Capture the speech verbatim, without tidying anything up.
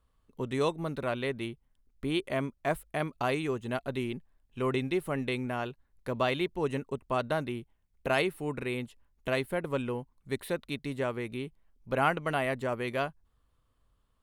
ਉਦਯੋਗ ਮੰਤਰਾਲੇ ਦੀ P M F M E ਯੋਜਨਾ ਅਧੀਨ ਲੋੜੀਂਦੀ ਫੰਡਿੰਗ ਨਾਲ ਕਬਾਇਲੀ ਭੋਜਨ ਉਤਪਾਦਾਂ ਦੀ ਟਰਾਈ ਫੂਡ ਰੇਂਜ ਟ੍ਰਾਈਫੈਡ ਵੱਲੋਂ ਵਿਕਸਤ ਕੀਤੀ ਜਾਵੇਗੀ, ਬ੍ਰਾਂਡ ਬਣਾਇਆ ਜਾਵੇਗਾ